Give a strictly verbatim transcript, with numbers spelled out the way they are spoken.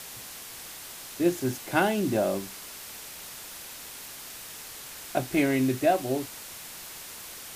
This is kind of appearing the devil